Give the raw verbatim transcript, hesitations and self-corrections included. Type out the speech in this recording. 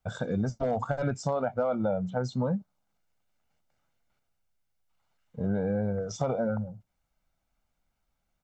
أخ... اللي اسمه خالد صالح ده، ولا مش عارف اسمه ايه. آه، صار... آه،